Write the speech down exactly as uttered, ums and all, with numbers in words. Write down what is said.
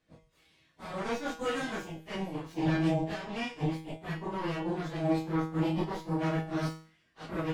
Horrorosos fueron los incendios y lamentable el espectáculo de algunos de nuestros políticos que una vez más aprovecharon